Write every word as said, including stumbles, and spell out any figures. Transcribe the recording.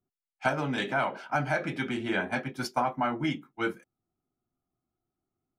Hello, Nick. Oh, I'm happy to be here and happy to start my week with